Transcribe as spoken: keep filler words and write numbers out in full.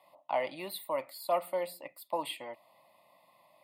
are used for surface exposure.